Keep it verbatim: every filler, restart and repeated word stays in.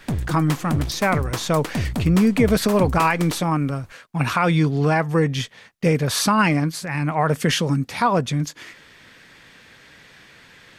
coming from, et cetera. So can you give us a little guidance on the on how you leverage data science and artificial intelligence